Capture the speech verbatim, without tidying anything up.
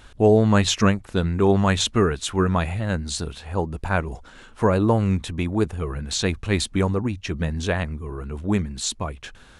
All my strength and all my spirits were in my hands that held the paddle, for I longed to be with her in a safe place beyond the reach of men's anger and of women's spite.